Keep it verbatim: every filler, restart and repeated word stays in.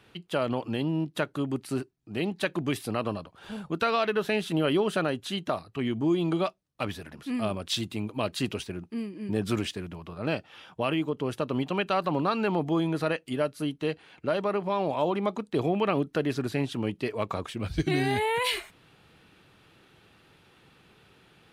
ピッチャーの粘着物粘着物質などなど、うん、疑われる選手には容赦ないチーターというブーイングが浴びせられます、うん、あまあチーティング、まあチートしてる、うんうんね、ズルしてるってことだね。悪いことをしたと認めた後も何年もブーイングされ、イラついてライバルファンを煽りまくってホームラン打ったりする選手もいてワクワクしますよね。